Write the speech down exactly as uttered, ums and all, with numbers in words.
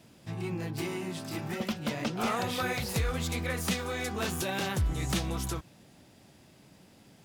И надеюсь, тебе я не ошибся. А у моей девочки красивые глаза. Не думал, что